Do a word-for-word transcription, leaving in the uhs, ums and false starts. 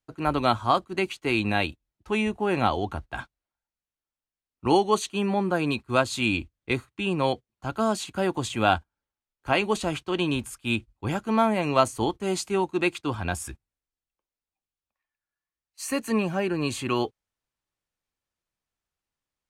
などが把握できていないという声が多かった。老後資金問題に詳しい エフピー の高橋佳代子氏は、介護者ひとりにつきごひゃくまんえんは想定しておくべきと話す。施設に入るにしろ、